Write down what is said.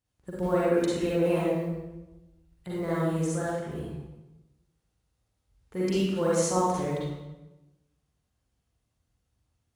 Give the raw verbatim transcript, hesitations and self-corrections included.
The boy grew to be a man, and now he has left me. The deep voice faltered.